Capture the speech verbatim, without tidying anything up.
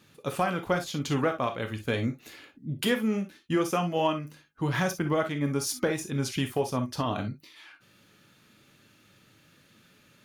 A final question to wrap up everything. Given you're someone who has been working in the space industry for some time,